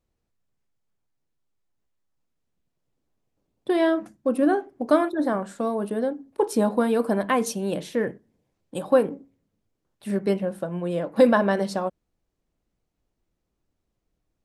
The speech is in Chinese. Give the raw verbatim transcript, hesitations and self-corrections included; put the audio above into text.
对呀，我觉得我刚刚就想说，我觉得不结婚，有可能爱情也是也会，就是变成坟墓，也会慢慢的消。